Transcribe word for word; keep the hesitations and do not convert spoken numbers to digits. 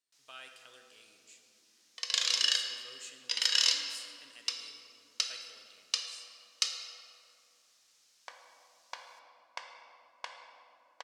by Keller Gage. Today's devotion was produced and edited by Cole Daniels.